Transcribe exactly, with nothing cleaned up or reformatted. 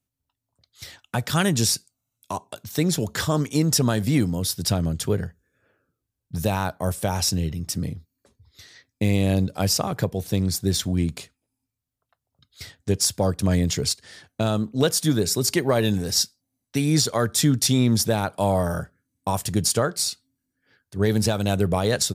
I kind of just, uh, things will come into my view most of the time on Twitter that are fascinating to me. And I saw a couple things this week that sparked my interest. Um, let's do this. Let's get right into this. These are two teams that are off to good starts. The Ravens haven't had their bye yet, so